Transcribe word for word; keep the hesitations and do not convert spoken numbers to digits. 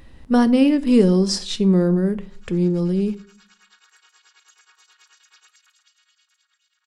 "My native hills," she murmured dreamily.